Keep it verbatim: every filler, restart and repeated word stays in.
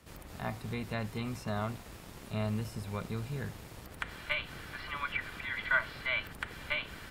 activate that ding sound, and this is what you'll hear. Hey, listen to what your computer's trying to say. Hey,